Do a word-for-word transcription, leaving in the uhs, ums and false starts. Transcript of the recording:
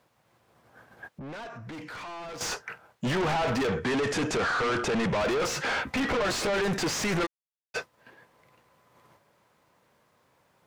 Not because you have the ability to hurt anybody else. People are starting to see the